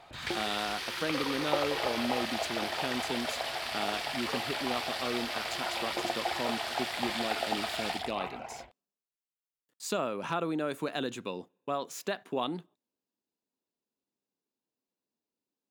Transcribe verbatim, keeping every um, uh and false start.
uh, a friend that you know, or maybe to an accountant. Uh, you can hit me up at owen at tax practice dot com if you'd like any further guidance. So, how do we know if we're eligible? Well, step one,